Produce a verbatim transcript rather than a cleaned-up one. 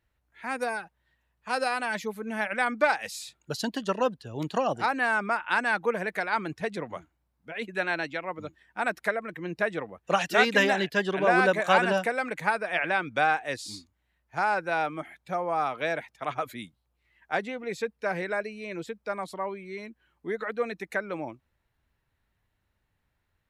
هذا هذا أنا أشوف إنها إعلام بائس. بس أنت جربته وأنت راضي. أنا ما أنا أقولها لك الآن من تجربة بعيدا، أنا جربته، أنا أتكلم لك من تجربة. راح تعيدها يعني تجربة ولا مقابلة؟ أنا أتكلم لك هذا إعلام بائس، م. هذا محتوى غير احترافي. أجيب لي ستة هلاليين وستة نصراويين ويقعدون يتكلمون.